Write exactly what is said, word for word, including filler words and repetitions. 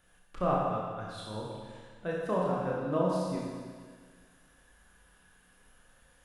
"Papa," I sobbed, "I thought I had lost you."